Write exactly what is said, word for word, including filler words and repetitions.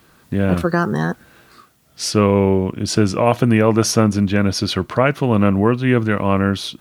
Yeah. I'd forgotten that. So it says, often the eldest sons in Genesis are prideful and unworthy of their honors,